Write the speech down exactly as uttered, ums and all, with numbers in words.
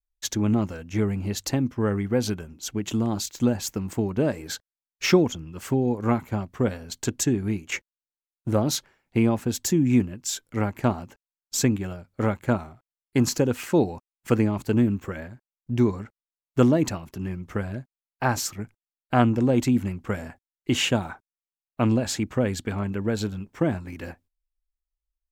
to another during his temporary residence, which lasts less than four days, shorten the four rak'ah prayers to two each. Thus, he offers two units, rakat, singular rak'ah, instead of four for the afternoon prayer, dur, the late afternoon prayer, asr, and the late evening prayer, isha, unless he prays behind a resident prayer leader.